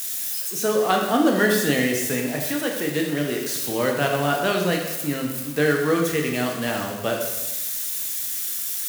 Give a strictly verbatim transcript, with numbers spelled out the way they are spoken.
So on, on the mercenaries thing, I feel like they didn't really explore that a lot. That was like, you know, they're rotating out now, but